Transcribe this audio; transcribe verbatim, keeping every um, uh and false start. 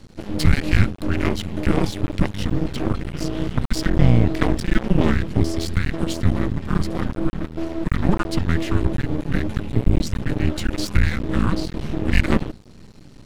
to hit greenhouse gas reduction targets. And I say, oh, County and Hawaii plus the state are still in the Paris Climate Agreement. But in order to make sure that we make the goals that we need to stay in Paris, we need to have